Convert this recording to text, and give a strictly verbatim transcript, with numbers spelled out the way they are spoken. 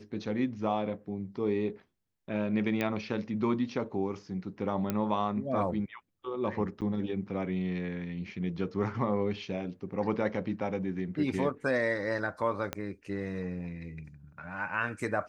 specializzare appunto e eh, ne venivano scelti dodici a corso in tutte le ramo novanta, wow. Quindi ho avuto la fortuna di entrare in, in sceneggiatura come avevo scelto, però poteva capitare ad esempio Sì, che... forse è la cosa che, che anche da